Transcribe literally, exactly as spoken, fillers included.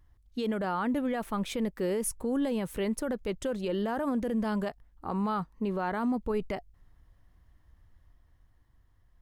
என்னோட ஆண்டு விழா ஃபங்ஷனுக்கு ஸ்கூல்ல என் ஃப்ரெண்ட்ஸோட பெற்றோர் எல்லாரும் வந்திருந்தாங்க. அம்மா, நீ வராம போயிட்ட.